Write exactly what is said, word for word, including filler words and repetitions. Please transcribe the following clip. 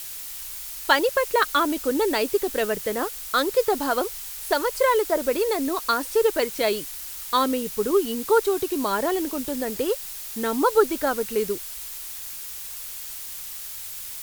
పని పట్ల ఆమెకున్న నైతిక ప్రవర్తన, అంకితభావం సంవత్సరాల తరబడి నన్ను ఆశ్చర్యపరిచాయి. ఆమె ఇప్పుడు ఇంకో చోటుకి మారాలనుకుంటోందంటే నమ్మబుద్ధి కావట్లేదు.